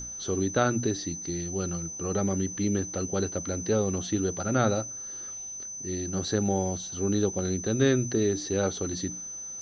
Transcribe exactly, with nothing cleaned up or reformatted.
exorbitantes y que, bueno, el programa MIPYMES tal cual está planteado no sirve para nada. Eh, nos hemos reunido con el intendente, se ha solicitado